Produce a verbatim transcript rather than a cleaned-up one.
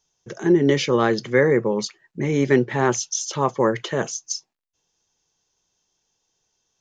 Uninitialized variables may even pass software tests.